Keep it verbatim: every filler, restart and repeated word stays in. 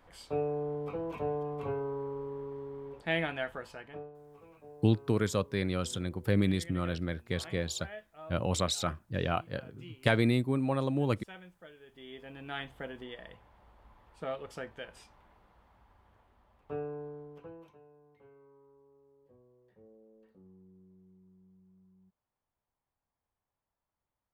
Hang on there for a second. Kulttuurisotiin, joissa niin kuin feminismi on esimerkiksi keskeisessä osassa ja, ja, ja kävi niin kuin monella muullakin. So it looks like this.